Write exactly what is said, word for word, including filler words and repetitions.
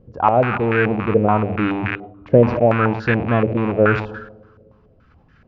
It's odd that they were able to get him out of the Transformers Cinematic Universe